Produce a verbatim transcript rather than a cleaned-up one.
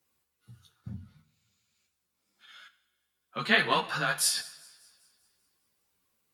Okay, well, that's